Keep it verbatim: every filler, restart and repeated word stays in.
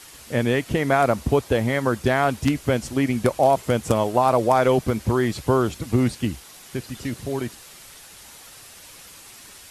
and they came out and put the hammer down. Defense leading to offense on a lot of wide open threes first. Vuski, fifty-two forty.